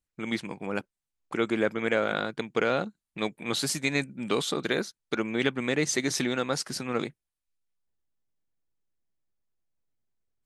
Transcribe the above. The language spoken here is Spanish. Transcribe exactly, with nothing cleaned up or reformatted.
lo mismo, como la, creo que la primera temporada. No, no sé si tiene dos o tres, pero me vi la primera y sé que salió una más que esa no la vi.